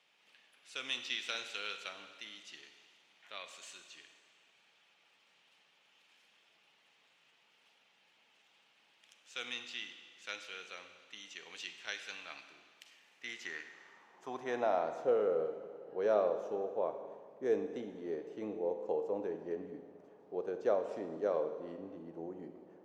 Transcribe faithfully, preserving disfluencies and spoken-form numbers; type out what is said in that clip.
申命记三十二章第一节到十四节。申命记三十二章第一节，我们一起开声朗读。第一节：诸天啊，侧耳，我要说话，愿地也听我口中的言语。我的教训要淋漓如雨，